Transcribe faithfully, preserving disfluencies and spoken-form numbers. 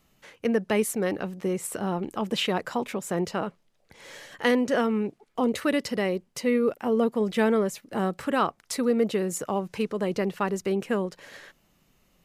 in the basement of this um, of the Shiite Cultural Centre. And um, on Twitter today, two a local journalist uh, put up two images of people they identified as being killed.